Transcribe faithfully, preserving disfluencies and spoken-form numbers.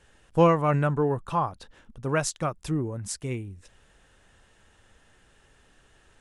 Four of our number were caught, but the rest got through unscathed.